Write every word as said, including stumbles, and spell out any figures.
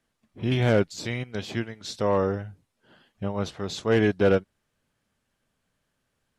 He had seen "The Shooting Star" and was persuaded that a